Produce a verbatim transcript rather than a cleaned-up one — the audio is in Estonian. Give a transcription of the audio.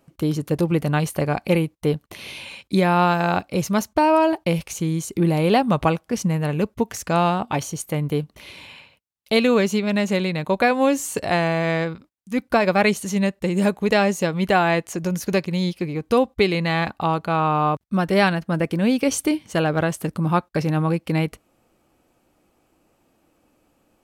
aktiivsete tublide naistega eriti. Ja esmaspäeval ehk siis üleeile ma palkasin endale lõpuks ka assistendi. Elu esimene selline kogemus, äh, tükk aega väristasin, et ei tea kuidas ja mida, et see tundus kuidagi nii ikkagi utoopiline, aga ma tean, et ma tegin õigesti, sellepärast, et kui ma hakkasin oma kõiki neid